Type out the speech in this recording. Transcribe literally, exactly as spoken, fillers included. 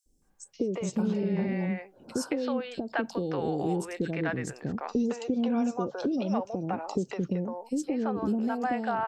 指定させて、でそういったことを植え付けられるんですか？植え付けられます。今思ったらですけど、その名前が